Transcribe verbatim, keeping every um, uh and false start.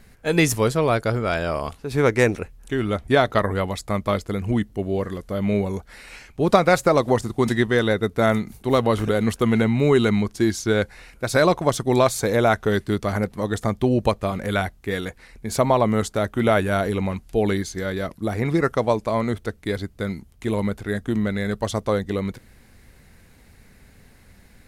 Niin se voisi olla aika hyvä, joo. Se olisi hyvä genre. Kyllä, jääkarhuja vastaan taistelen huippuvuorilla tai muualla. Puhutaan tästä elokuvasta, että kuitenkin vielä jätetään tulevaisuuden ennustaminen muille, mutta siis äh, tässä elokuvassa, kun Lasse eläköityy tai hänet oikeastaan tuupataan eläkkeelle, niin samalla myös tämä kylä jää ilman poliisia ja lähin virkavalta on yhtäkkiä sitten kilometrien, kymmenien, jopa satojen kilometrien